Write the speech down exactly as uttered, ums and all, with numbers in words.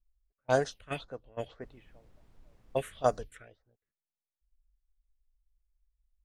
Lokalen Sprachgebrauch wird die Chance als Aufra bezeichnet.